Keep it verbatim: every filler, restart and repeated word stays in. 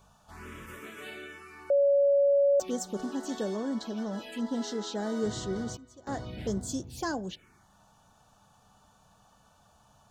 S B S 普通话记者娄润成龙，今天是十二月十日星期二，本期下午